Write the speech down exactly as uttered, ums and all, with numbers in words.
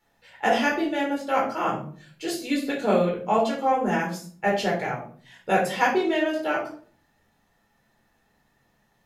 at happy mammoth dot com. Just use the code AltarCallMaths at checkout. That's happy mammoth dot com.